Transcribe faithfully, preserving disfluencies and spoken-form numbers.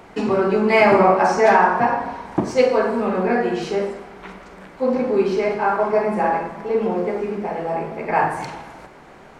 di un euro a serata, se qualcuno lo gradisce, contribuisce a organizzare le molte attività della rete. Grazie.